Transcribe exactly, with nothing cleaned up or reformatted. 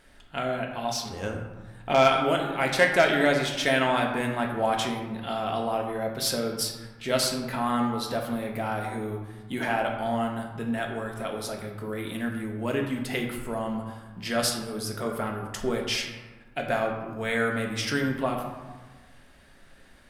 All right, awesome. Yeah. Uh, one, I checked out your guys' channel. I've been like watching uh, a lot of your episodes. Justin Kan was definitely a guy who you had on the network that was like a great interview. What did you take from Justin, who is the co-founder of Twitch, about where maybe streaming platform?